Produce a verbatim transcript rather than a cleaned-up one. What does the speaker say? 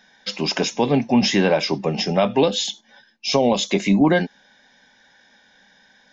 Els costos que es poden considerar subvencionables són els que figuren